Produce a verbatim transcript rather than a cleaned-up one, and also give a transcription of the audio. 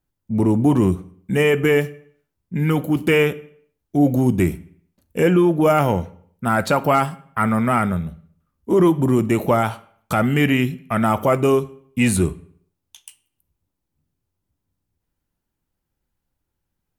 gburugburu n'ebe nnukwute ugwu dị. Elu ugwu ahụ na-achakwa anụnụ anụnụ. Urukpuru dịkwa ka mmiri ọ na-akwado izo.